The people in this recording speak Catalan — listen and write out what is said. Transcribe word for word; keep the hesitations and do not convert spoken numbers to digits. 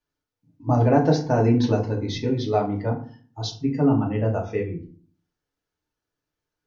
Malgrat estar dins la tradició islàmica, explica la manera de fer vi.